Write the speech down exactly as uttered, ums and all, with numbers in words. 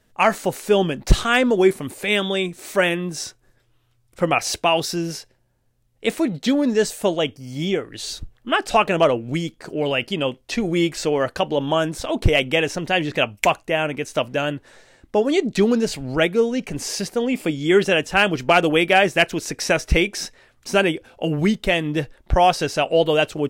our fulfillment, time away from family, friends, from our spouses, if we're doing this for like years, I'm not talking about a week or like, you know, two weeks or a couple of months. Okay, I get it. Sometimes you just got to buck down and get stuff done. But when you're doing this regularly, consistently for years at a time, which by the way, guys, that's what success takes. It's not a, a weekend process, although that's what we're